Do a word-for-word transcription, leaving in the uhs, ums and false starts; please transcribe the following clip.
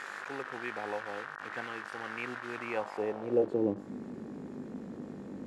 আসলে খুবই ভালো হয়। এখানে ওই তোমার নীলগিরি আছে, নীলাচল আছে।